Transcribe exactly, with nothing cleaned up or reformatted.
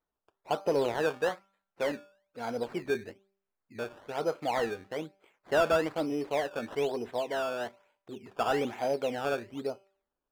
حتى لو الهدف ده فاهم يعني بسيط جدا، بس هدف معين فاهم، سواء بقى مثلا ايه، سواء كان شغل، سواء بقى تتعلم حاجة مهارة جديدة،